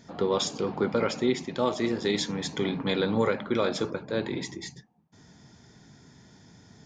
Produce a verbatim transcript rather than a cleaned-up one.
vastu, kui pärast Eesti taasiseseisvumist tulid meile noored külalisõpetajad Eestist.